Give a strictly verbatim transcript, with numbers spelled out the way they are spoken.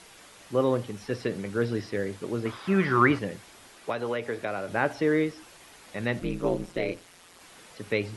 a little inconsistent in the Grizzlies series, but was a huge reason why the Lakers got out of that series and then beat Golden State to face